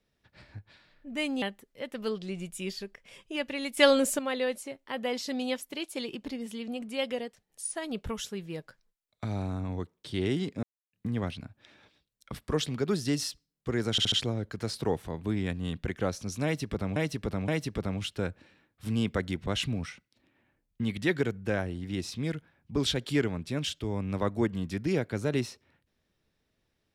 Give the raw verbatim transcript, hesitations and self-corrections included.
Да нет, это был для детишек. Я прилетела на самолете, а дальше меня встретили и привезли в Нигдегород. Сани прошлый век. А, окей, неважно. В прошлом году здесь произошла катастрофа. Вы о ней прекрасно знаете, потому, знаете, потому, знаете, потому что в ней погиб ваш муж. Нигдегород, да, и весь мир был шокирован тем, что новогодние деды оказались